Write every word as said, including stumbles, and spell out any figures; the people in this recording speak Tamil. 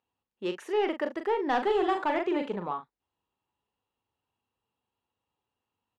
எக்ஸ்ரே எடுக்கிறதுக்கு நகையெல்லாம் கழட்டி வைக்கணுமா?